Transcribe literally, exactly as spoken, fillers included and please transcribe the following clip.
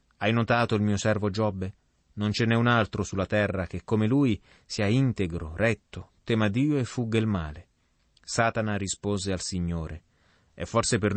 Hai notato il mio servo Giobbe? Non ce n'è un altro sulla terra che come lui sia integro, retto, tema Dio e fugga il male. Satana rispose al Signore: è forse per